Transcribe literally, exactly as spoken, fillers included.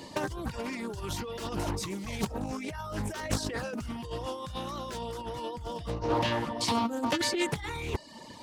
对我说，请你不要再沉默。什么不是带